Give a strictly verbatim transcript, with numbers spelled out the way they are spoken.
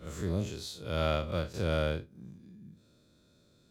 religious, uh, but uh,